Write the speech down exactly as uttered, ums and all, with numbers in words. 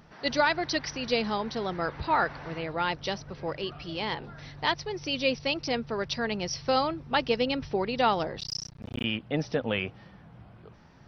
The driver took C J home to Leimert Park, where they arrived just before eight p m That's when C J thanked him for returning his phone by giving him forty dollars. He instantly